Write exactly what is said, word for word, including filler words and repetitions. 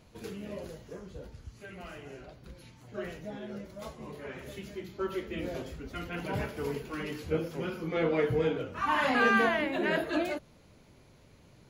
Okay, she speaks perfect English, but sometimes I have to rephrase stuff. This is my wife, Linda. Hi, Linda. Hi.